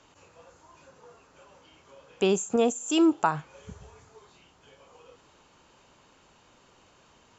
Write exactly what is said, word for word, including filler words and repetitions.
песня симпа